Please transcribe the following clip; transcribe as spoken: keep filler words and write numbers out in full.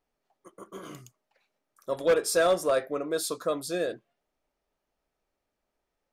of what it sounds like when a missile comes in.